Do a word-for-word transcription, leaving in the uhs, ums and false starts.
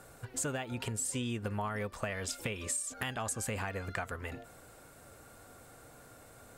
so that you can see the Mario player's face and also say hi to the government.